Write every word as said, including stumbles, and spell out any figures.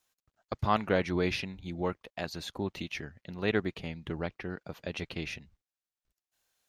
Upon graduation he worked as a schoolteacher and later became Director of Education.